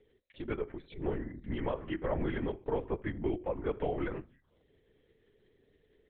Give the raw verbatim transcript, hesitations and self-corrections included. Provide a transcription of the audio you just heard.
Тебе, допустим, ну, не мозги промыли, но просто ты был подготовлен.